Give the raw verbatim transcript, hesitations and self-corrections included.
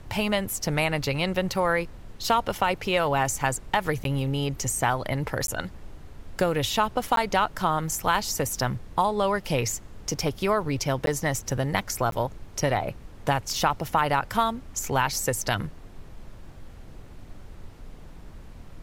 payments to managing inventory, Shopify P O S has everything you need to sell in person. Go to shopify.com slash system, all lowercase, to take your retail business to the next level today. That's shopify.com slash system.